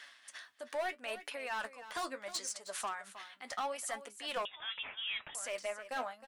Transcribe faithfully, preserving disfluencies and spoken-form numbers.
The board made periodical pilgrimages to the farm, and always sent the Beatles to say they were going.